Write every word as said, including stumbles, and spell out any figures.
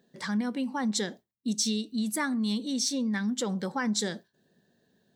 糖尿病患者以及胰脏黏液性囊肿的患者，